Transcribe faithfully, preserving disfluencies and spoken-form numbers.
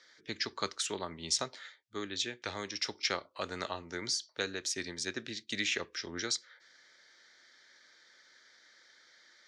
Pek çok katkısı olan bir insan. Böylece daha önce çokça adını andığımız Bell Labs serimize de bir giriş yapmış olacağız.